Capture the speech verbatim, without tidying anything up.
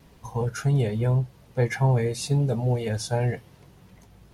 和春野樱被称为新的木叶三忍。